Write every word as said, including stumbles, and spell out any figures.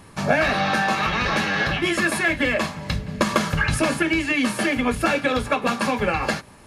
えー、にじゅっ世紀そしてにじゅういっ世紀も最強のスカパンクソングだ。